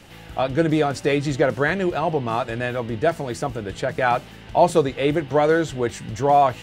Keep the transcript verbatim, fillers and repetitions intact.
uh, going to be on stage. He's got a brand new album out, and then it'll be definitely something to check out. Also, the Avett Brothers, which draw